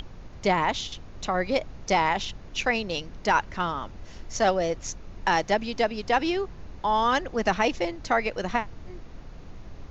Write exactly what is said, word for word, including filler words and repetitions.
dash target dash training dot com. So it's uh, www on with a hyphen, target with a hyphen,